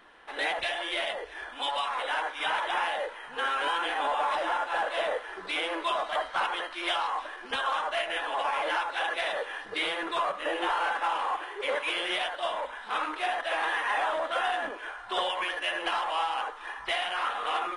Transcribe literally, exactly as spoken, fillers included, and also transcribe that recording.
अल्लाह के लिए मुबाहला किया जाए, नाना ने मुबाहला करके दीन को सच साबित किया, नवाबे ने मुबाहला करके दीन को जिंदा रखा। इसीलिए तो हम कहते हैं है हुसैन तो भी जिंदाबाद, तेरा गम